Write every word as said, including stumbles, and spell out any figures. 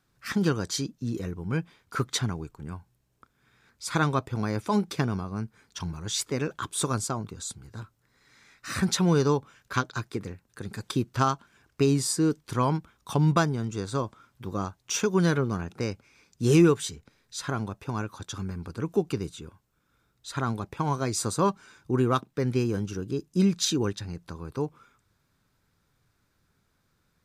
한결같이 이 앨범을 극찬하고 있군요. 사랑과 평화의 펑키한 음악은 정말로 시대를 앞서간 사운드였습니다. 한참 후에도 각 악기들, 그러니까 기타, 베이스, 드럼, 건반 연주에서 누가 최고냐를 논할 때 예외 없이 사랑과 평화를 거쳐간 멤버들을 꼽게 되지요. 사랑과 평화가 있어서 우리 락밴드의 연주력이 일치월장했다고 해도